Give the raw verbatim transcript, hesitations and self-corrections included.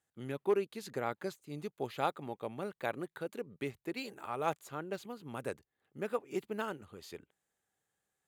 مےٚ کوٚر أکس گراكس تہنٛد پوشاک مکمل کرنہٕ خٲطرٕ بہترین آلات ژھانڈنس منٛز مدد۔ مےٚ گوٚو اطمینان حٲصل۔